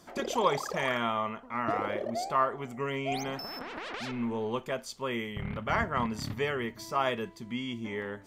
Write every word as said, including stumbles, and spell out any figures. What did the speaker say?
to Choice Town. Alright, we start with green, and we'll look at Spleen. The background is very excited to be here.